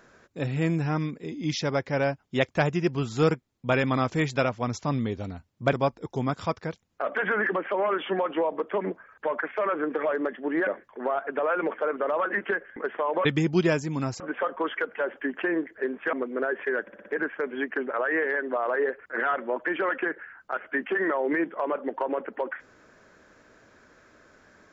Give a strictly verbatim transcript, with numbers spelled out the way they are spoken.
هند هم این شبکه را یک تهدید بزرگ برای منافعش در افغانستان میدانه. برباد کمک خواد کرد؟ پیش که به سوال شما جواب بدم، پاکستان از انتهای مجبوریه و دلایل مختلف داره. اول اینکه اسلام آباد به بهبود از این مناسبت بسیار کوشش کرد که از پیکینگ انتیا مدمنای سیرک این استراتژیک علیه هند و علیه غرب واقعی شده که از پیکینگ ناامید آمد مقامات پاکستان